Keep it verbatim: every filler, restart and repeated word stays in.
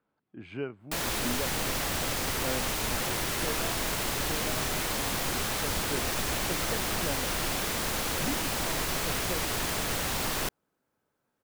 Je vous laisse.